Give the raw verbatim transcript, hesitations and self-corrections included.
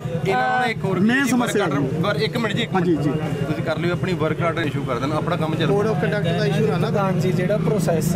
ਇਹਨਾਂ ਨੇ ਇੱਕ ਹੋਰ ਮੇਨ ਸਮੱਸਿਆ ਪਰ ਇੱਕ ਮਿੰਟ ਜੀ ਹਾਂਜੀ ਜੀ ਤੁਸੀਂ ਕਰ ਲਿਓ ਆਪਣੀ ਵਰਕ ਆਰਡਰ ਇਸ਼ੂ ਕਰ ਦੇਣਾ ਆਪਣਾ ਕੰਮ ਚੱਲਦਾ code of conduct the issue ਨਾ ਨਾ ਜੀ ਜਿਹੜਾ ਪ੍ਰੋਸੈਸ